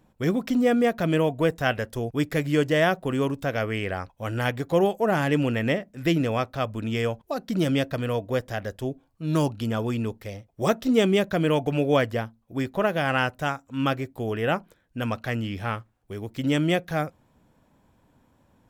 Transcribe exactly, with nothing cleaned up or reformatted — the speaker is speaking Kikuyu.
Wĩgũkinyia mĩaka mĩrongo ĩtandatũ wĩikagio nja ya kũrĩa ũrutaga wĩra. Ona angĩkorwo ũrarĩ mũnene thĩinĩ wa kambuni ĩyo, wakinyia mĩaka mĩrongo ĩtandatũ no nginya wĩinũke. Wakinyia mĩaka mĩrongo mũgwanja wĩkoraga arata magĩkũrĩra na makanyiha. Wĩgũkinyia mĩaka